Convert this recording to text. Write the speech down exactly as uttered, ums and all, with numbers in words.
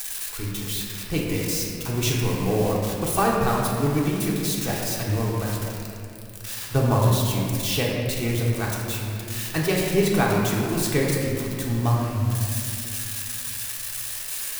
Creatures, take this. I wish it were more, but five pounds will relieve your distress and your welcome. The modest youth shed tears of gratitude, and yet his gratitude will scarce equal to mine.